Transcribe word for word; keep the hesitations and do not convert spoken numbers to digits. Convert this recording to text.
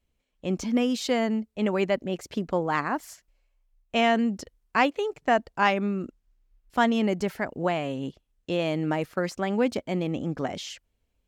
intonation in a way that makes people laugh. And I think that I'm funny in a different way in my first language and in English.